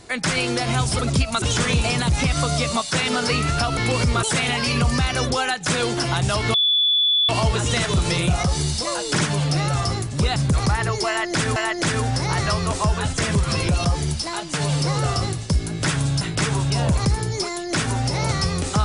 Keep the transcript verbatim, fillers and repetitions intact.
And thing that helps me keep my dream, and I can't forget my family, help supporting my sanity. No matter what I do, I know they'll always stand for me. Yeah, no matter what I do, what I do, I know they'll always stand for me. I do it for love.